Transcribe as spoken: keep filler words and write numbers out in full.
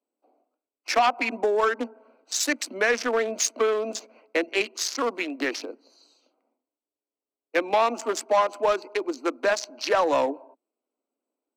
chopping board, six measuring spoons, and eight serving dishes. And Mom's response was, it was the best Jell-O